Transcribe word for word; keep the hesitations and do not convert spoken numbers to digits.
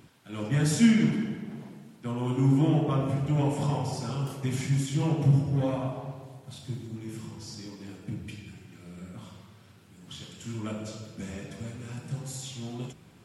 Alors bien sûr, dans le nouveau, on parle plutôt en France, hein, des fusions, pourquoi ? Parce que nous, les Français, on est un peu pinailleurs, on cherche toujours la petite bête, ouais, mais attention,